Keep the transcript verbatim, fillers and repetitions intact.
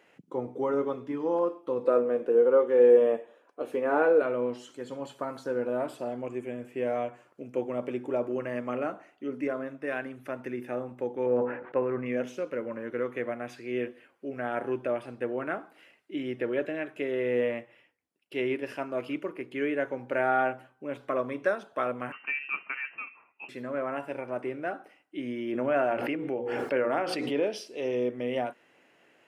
Concuerdo contigo totalmente. Yo creo que al final, a los que somos fans de verdad, sabemos diferenciar un poco una película buena de mala, y últimamente han infantilizado un poco todo el universo, pero bueno, yo creo que van a seguir una ruta bastante buena, y te voy a tener que, que ir dejando aquí porque quiero ir a comprar unas palomitas para más. Si no, me van a cerrar la tienda y no me va a dar tiempo. Pero nada, si quieres, eh, me voy a...